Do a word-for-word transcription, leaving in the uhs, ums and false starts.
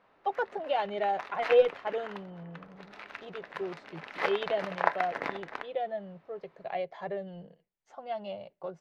똑같은 게 아니라 아예 다른 일이 들어올 수도 있지. A라는 일과 이 B라는 프로젝트가 아예 다른 성향의 것